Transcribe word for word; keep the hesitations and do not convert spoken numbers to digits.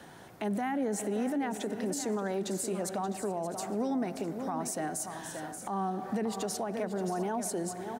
And that is that even after the consumer agency has gone through all its rulemaking process, uh, that is just like everyone else's,